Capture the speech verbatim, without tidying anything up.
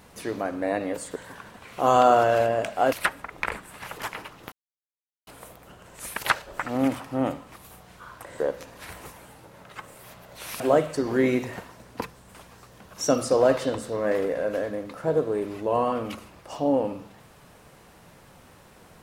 through my manuscript. Uh, I, mm-hmm. I'd like to read some selections from a, an, an incredibly long poem